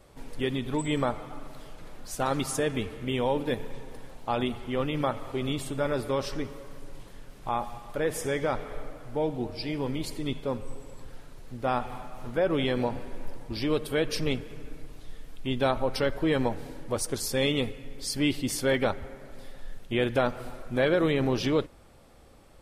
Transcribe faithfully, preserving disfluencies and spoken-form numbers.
jedni drugima, sami sebi, mi ovdje, ali i onima koji nisu danas došli, a pre svega Bogu živom, istinitom, da verujemo u život večni i da očekujemo vaskrsenje svih i svega, jer da ne verujemo u život